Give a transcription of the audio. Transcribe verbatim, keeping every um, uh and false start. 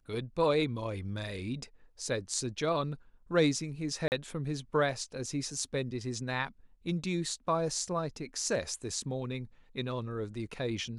"Good boy, my maid," said Sir John, raising his head from his breast as he suspended his nap, induced by a slight excess this morning in honour of the occasion.